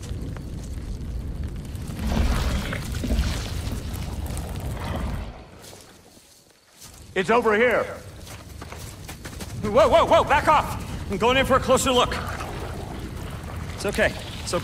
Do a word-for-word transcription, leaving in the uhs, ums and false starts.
It's over here. Whoa, whoa, whoa, back off! I'm going in for a closer look. It's okay. It's okay.